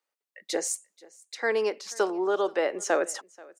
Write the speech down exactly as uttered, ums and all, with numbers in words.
just just turning it just a little bit, and so it's